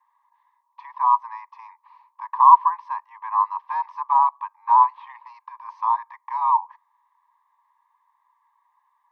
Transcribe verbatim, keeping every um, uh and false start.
two thousand eighteen. The conference that you've been on the fence about, but now you need to decide to go.